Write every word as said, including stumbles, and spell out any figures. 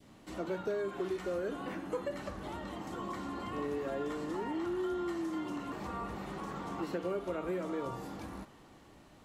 Acá está el culito, ¿eh? Y ahí... Y se come por arriba, amigos.